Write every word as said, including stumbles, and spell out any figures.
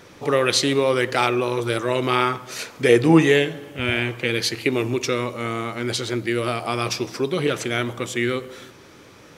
Progresivo de Carlos, de Roma, de Duye, eh, que le exigimos mucho eh, en ese sentido, ha, ha dado sus frutos y al final hemos conseguido